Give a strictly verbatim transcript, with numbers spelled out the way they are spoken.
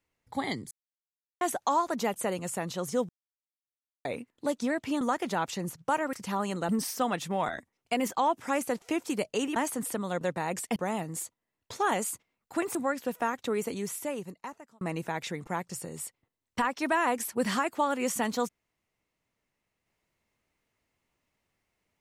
Quince has all the jet-setting essentials you'll like European luggage options, buttery Italian leather, and so much more. And is all priced at fifty to eighty less than similar other bags and brands. Plus, Quince works with factories that use safe and ethical manufacturing practices. Pack your bags with high-quality essentials.